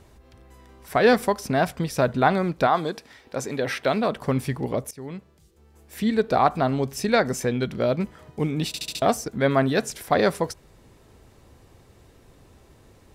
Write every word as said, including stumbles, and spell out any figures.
Firefox nervt mich seit langem damit, dass in der Standardkonfiguration viele Daten an Mozilla gesendet werden und nicht das, wenn man jetzt Firefox